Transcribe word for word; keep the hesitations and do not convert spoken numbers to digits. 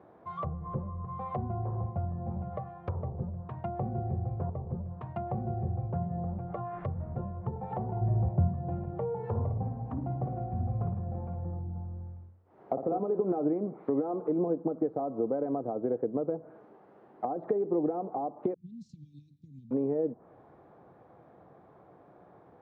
अस्सलाम वालेकुम नाज़रीन, प्रोग्राम इल्म और हिकमत के साथ ज़ुबैर अहमद हाजिर खिदमत है। आज का ये प्रोग्राम आपके नहीं है